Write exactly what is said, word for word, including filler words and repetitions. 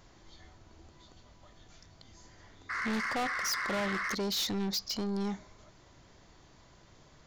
и как исправить трещину в стене.